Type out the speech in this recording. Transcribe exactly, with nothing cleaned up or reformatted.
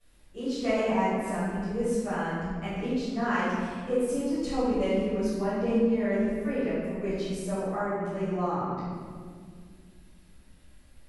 Each day added something to his fund, and each night it seemed to Toby that he was one day nearer the freedom for which he so ardently longed.